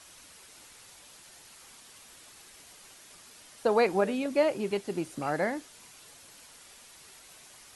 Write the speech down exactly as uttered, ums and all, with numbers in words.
So wait, what do you get? You get to be smarter?